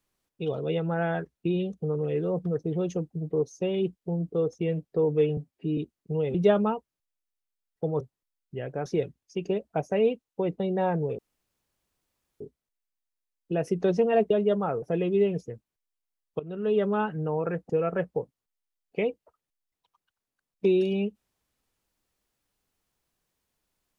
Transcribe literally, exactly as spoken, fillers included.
Igual voy a llamar al I N ciento noventa y dos punto ciento sesenta y ocho punto seis punto ciento veintinueve. Y llama como ya acá siempre. Así que hasta ahí pues no hay nada nuevo. La situación en la que al llamado sale evidencia. Cuando lo llama no recibe la respuesta. ¿Ok? Y